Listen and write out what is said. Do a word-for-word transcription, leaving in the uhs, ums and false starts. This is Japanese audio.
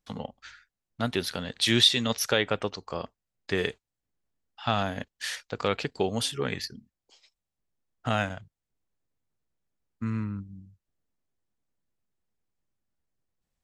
その、なんていうんですかね、重心の使い方とかで、はい。だから結構面白いですよね。はい。うん。